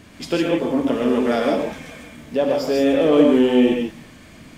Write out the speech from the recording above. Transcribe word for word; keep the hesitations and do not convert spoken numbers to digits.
histórico porque nunca lo he logrado. Ya pasé, ay, güey.